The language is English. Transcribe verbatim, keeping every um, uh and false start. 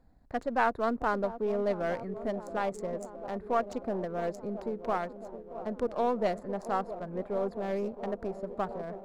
Cut about one pound of veal liver in thin slices and four chicken livers in two parts, and put all this in a saucepan with rosemary and a piece of butter.